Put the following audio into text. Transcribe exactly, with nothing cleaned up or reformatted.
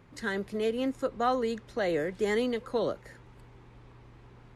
Time Canadian Football League player Danny Nikolic.